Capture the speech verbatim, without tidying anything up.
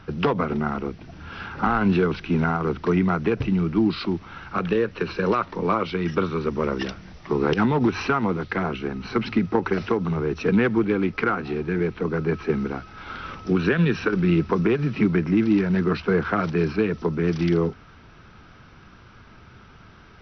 Dobar narod, anđelski narod koji ima detinju dušu, a dete se lako laže i brzo zaboravlja. Ja mogu samo da kažem, Srpski pokret obnove će, ne bude li krađe devetog decembra, u zemlji Srbiji pobediti ubedljivije nego što je ha de ze pobedio